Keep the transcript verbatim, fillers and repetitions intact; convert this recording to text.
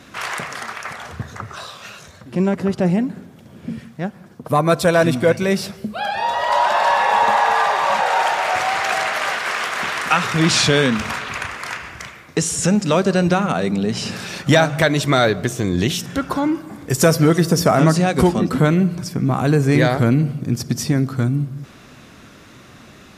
Kinder, kriegt er hin? Ja? War Marcella nicht göttlich? Ach, wie schön. Ist, sind Leute denn da eigentlich? Ja, kann ich mal ein bisschen Licht bekommen? Ist das möglich, dass wir einmal gucken können, dass wir mal alle sehen ja. können, inspizieren können?